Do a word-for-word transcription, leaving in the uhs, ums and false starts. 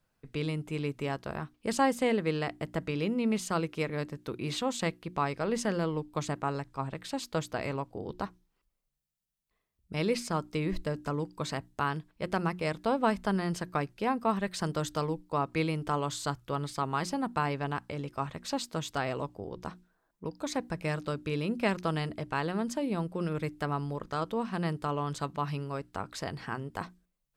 pilin tilitietoja ja sai selville, että pilin nimissä oli kirjoitettu iso sekki paikalliselle lukkosepälle kahdeksastoista elokuuta. Melissa otti yhteyttä lukkoseppään ja tämä kertoi vaihtaneensa kaikkiaan kahdeksantoista lukkoa pilin talossa tuona samaisena päivänä eli kahdeksastoista elokuuta. Lukkoseppä kertoi pilin kertoneen epäilevänsä jonkun yrittävän murtautua hänen talonsa vahingoittaakseen häntä.